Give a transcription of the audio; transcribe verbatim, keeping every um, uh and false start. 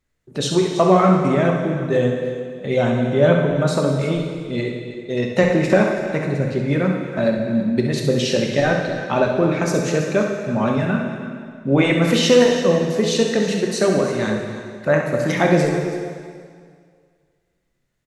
التسويق طبعا بياخد آه، يعني بياخد مثلا ايه آه، آه، تكلفة تكلفة كبيرة آه، بالنسبة للشركات على كل حسب شركة معينة. وما فيش شر- وما فيش شركة مش بتسوق يعني. فاهم؟ ففي حاجة زي